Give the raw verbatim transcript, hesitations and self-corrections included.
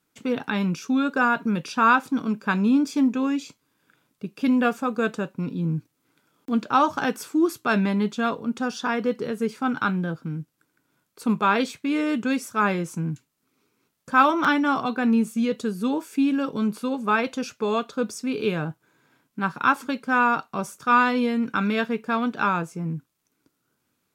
einen Schulgarten mit Schafen und Kaninchen durch. Die Kinder vergötterten ihn. Und auch als Fußballmanager unterscheidet er sich von anderen. Zum Beispiel durchs Reisen. Kaum einer organisierte so viele und so weite Sporttrips wie er. Nach Afrika, Australien, Amerika und Asien.